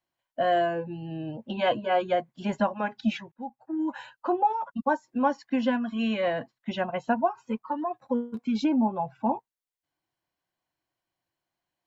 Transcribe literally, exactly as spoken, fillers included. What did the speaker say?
Euh, Il y a, il y a, il y a les hormones qui jouent beaucoup. Comment, moi, c- moi ce que j'aimerais, euh, ce que j'aimerais savoir, c'est comment protéger mon enfant